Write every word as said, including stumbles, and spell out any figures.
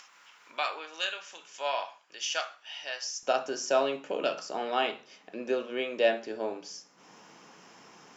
But with little footfall, the shop has started selling products online and delivering them to homes.